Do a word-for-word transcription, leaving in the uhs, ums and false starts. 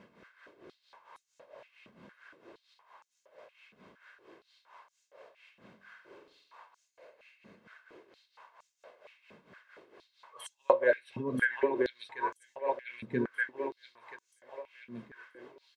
صحابك صحابك بيعملوا كده من كده، صحابك بيعملوا كده، بيعملوا كده من كده، بيعملوا كده من كده.